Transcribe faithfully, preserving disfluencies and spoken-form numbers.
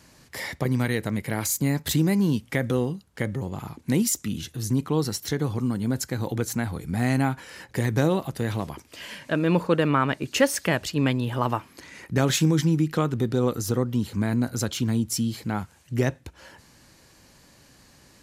Paní Marie, tam je krásně. Příjmení Kebl, Keblová, nejspíš vzniklo ze středohornoněmeckého obecného jména Kebel, a to je hlava. Mimochodem máme i české příjmení hlava. Další možný výklad by byl z rodných jmen začínajících na Geb,